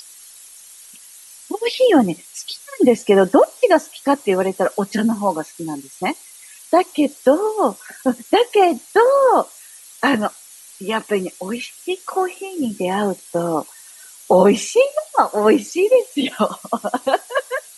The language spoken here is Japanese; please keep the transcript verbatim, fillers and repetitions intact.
コーヒーはね、好きなんですけど、どっちが好きかって言われたらお茶の方が好きなんですね。だけど、だけど、あの、やっぱりね、美味しいコーヒーに出会うと、美味しいのは美味しいですよ。